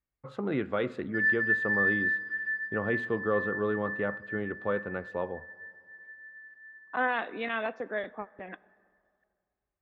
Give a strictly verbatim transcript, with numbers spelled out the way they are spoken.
What's some of the advice that you would give to some of these, you know, high school girls that really want the opportunity to play at the next level? Uh, you know, that's a great question.